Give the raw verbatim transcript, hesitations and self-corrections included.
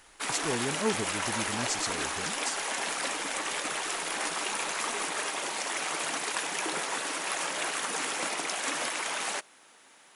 Australian Ovid will give you the necessary hints.